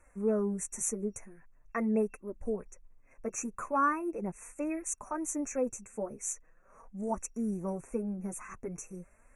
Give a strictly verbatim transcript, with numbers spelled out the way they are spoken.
rose to salute her and make report, but she cried in a fierce, concentrated voice, "What evil thing has happened here?